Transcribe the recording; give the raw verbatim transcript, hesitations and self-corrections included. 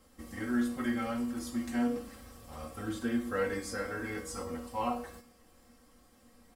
The theater is putting on this weekend, uh, Thursday, Friday, Saturday at seven o'clock.